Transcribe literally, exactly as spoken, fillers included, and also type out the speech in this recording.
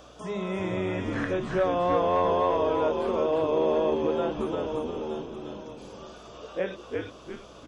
نیست خجالت